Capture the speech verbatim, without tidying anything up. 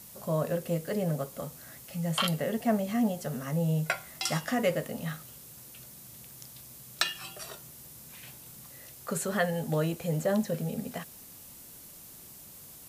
이렇게 끓이는 것도 괜찮습니다. 이렇게 하면 향이 좀 많이 약화되거든요. 구수한 모이 된장 조림입니다.